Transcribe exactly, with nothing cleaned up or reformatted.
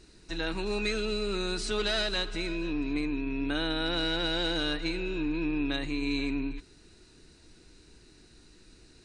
له من سلالة من ماء مهين